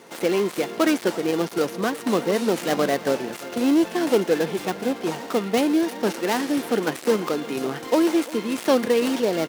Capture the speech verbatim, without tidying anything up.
Excelencia. Por eso tenemos los más modernos laboratorios. Clínica odontológica propia, convenios, posgrado y formación continua. Hoy decidí sonreírle a la